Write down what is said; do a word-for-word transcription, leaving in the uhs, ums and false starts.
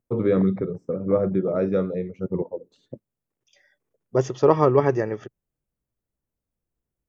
برضه بيعمل كده الصراحة، الواحد بيبقى عايز يعمل أي مشاكل وخلاص. بس بصراحة الواحد يعني في